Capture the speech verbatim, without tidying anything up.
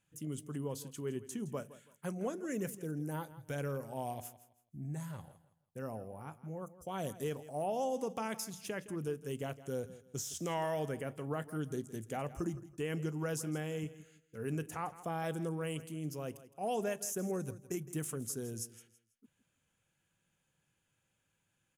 the team was pretty well situated too. But I'm wondering if they're not better off now. They're a lot more quiet. They have all the boxes checked where they got the, the snarl, they got the record, they've, they've got a pretty damn good resume. They're in the top five in the rankings. Like, all that's similar. The big difference is